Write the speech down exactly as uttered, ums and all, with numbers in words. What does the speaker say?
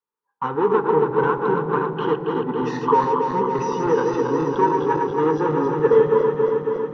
Aveva comprato un pacchetto di biscotti e si era seduto chiacchierosamente.